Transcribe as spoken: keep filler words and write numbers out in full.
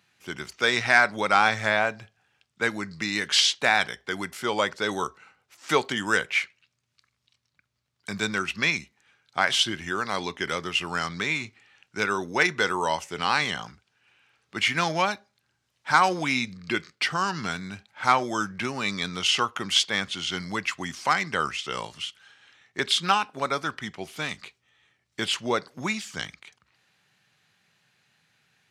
that if they had what I had, they would be ecstatic. They would feel like they were filthy rich. And then there's me. I sit here and I look at others around me that are way better off than I am. But you know what? How we determine how we're doing in the circumstances in which we find ourselves, it's not what other people think. It's what we think.